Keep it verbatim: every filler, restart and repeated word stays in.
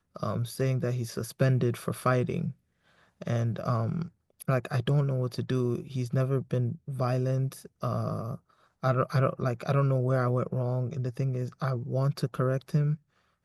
um, saying that he's suspended for fighting. And um, like I don't know what to do. He's never been violent. Uh, I don't I don't like I don't know where I went wrong. And the thing is, I want to correct him,